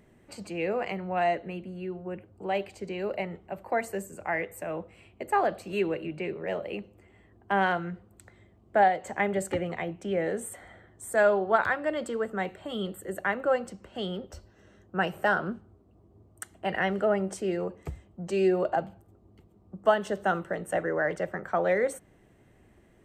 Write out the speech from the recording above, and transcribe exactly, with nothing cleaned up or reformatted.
to do and what maybe you would like to do. And of course this is art, so it's all up to you what you do, really. Um, but I'm just giving ideas. So what I'm gonna do with my paints is I'm going to paint my thumb, and I'm going to do a bunch of thumbprints everywhere, different colors.